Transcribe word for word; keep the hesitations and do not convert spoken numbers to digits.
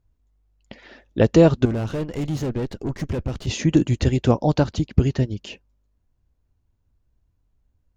La terre de la reine Élisabeth occupe la partie sud du territoire antarctique britannique.